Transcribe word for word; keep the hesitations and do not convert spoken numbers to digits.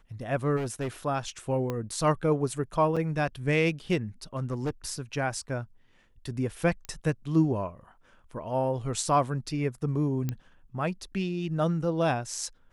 And ever as they flashed forward, Sarka was recalling that vague hint on the lips of Jaska, to the effect that Luar, for all her sovereignty of the moon, might be none the less